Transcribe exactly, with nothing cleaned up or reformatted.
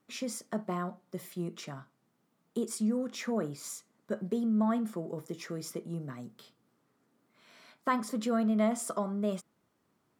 anxious about the future. It's your choice, but be mindful of the choice that you make. Thanks for joining us on this